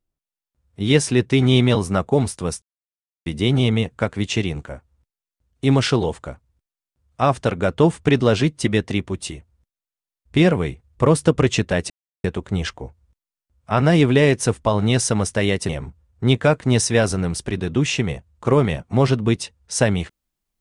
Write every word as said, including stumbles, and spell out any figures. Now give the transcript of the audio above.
Если ты не имел знакомства с заведениями, как вечеринка и мышеловка, автор готов предложить тебе три пути. Первый – просто прочитать эту книжку. Она является вполне самостоятельным, никак не связанным с предыдущими, кроме, может быть, самих